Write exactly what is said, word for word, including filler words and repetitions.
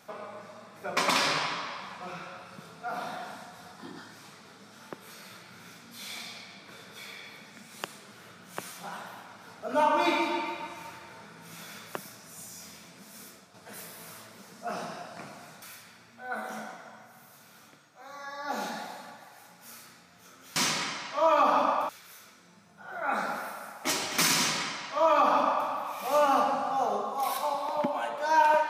I'm not weak. Oh my God.